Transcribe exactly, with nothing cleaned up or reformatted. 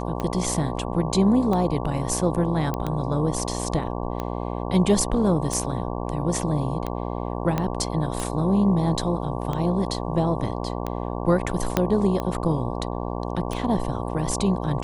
of the descent were dimly lighted by a silver lamp on the lowest step, and just below this lamp there was laid, wrapped in a flowing mantle of violet velvet, worked with fleur-de-lis of gold, a catafalque resting on